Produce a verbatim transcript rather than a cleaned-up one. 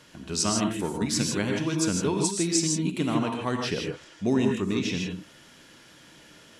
Designed for recent graduates and those facing economic hardship. More information